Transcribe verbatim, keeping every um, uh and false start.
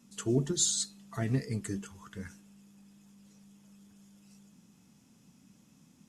Todes eine Enkeltochter.